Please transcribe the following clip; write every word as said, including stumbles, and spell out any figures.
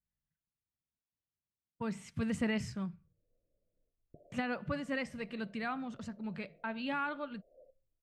Pues puede ser eso. Claro, puede ser esto de que lo tirábamos, o sea, como que había algo.